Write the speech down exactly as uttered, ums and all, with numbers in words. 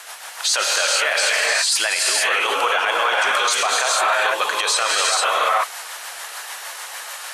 serta gas. Selain itu, Kuala Lumpur dan Hanoi juga sepakat untuk bekerjasama bersama